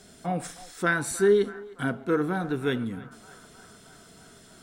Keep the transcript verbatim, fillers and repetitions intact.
Enfoncer un pervers de vigne.